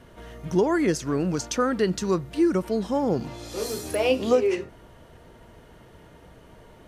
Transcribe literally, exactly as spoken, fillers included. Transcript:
Gloria's room was turned into a beautiful home. Ooh, thank Look. you.